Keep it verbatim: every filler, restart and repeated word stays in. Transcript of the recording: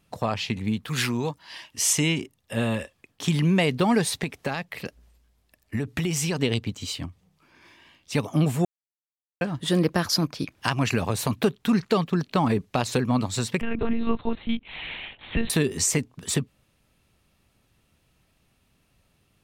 crois chez lui toujours, c'est euh, qu'il met dans le spectacle le plaisir des répétitions. C'est-à-dire, on voit... Je ne l'ai pas ressenti. Ah, moi je le ressens tout, tout le temps, tout le temps, et pas seulement dans ce spectacle, dans les autres aussi. Ce, ce, cette, ce